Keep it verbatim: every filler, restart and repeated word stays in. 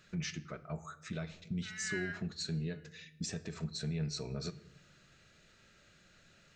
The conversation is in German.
ein Stück weit auch vielleicht nicht so funktioniert, wie es hätte funktionieren sollen. Also